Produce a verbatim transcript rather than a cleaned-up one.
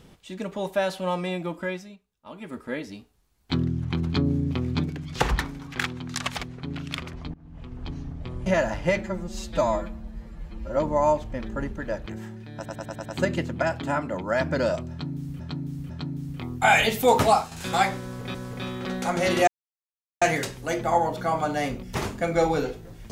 She's gonna pull a fast one on me and go crazy? I'll give her crazy. We had a heck of a start, but overall it's been pretty productive. I, I, I think it's about time to wrap it up. Alright, it's four o'clock, Mike. I'm headed out, out here. Lake Darwell's calling my name. Come go with us.